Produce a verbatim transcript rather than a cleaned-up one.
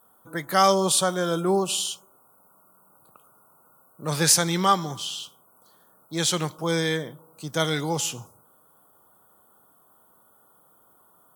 El pecado sale a la luz, nos desanimamos y eso nos puede quitar el gozo.